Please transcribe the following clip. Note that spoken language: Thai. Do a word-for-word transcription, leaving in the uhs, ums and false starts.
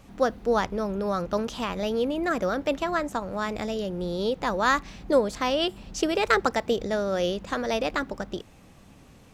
ปวดปวดหน่วงหน่วงตรงแขนอะไรอย่างนี้นิดหน่อยแต่ว่ามันเป็นแค่วันสองวันอะไรอย่างนี้แต่ว่าหนูใช้ชีวิตได้ตามปกติเลยทำอะไรได้ตามปกติ